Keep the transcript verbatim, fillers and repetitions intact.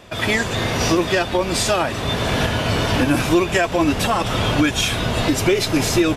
Up here, a little gap on the side, and a little gap on the top, which is basically sealed